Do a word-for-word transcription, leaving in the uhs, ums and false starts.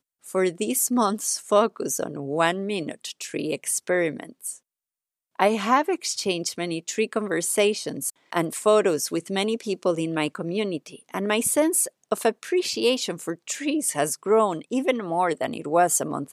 for this month's Focus on one minute tree experiments. I have exchanged many tree conversations and photos with many people in my community, and my sense of appreciation for trees has grown even more than it was a month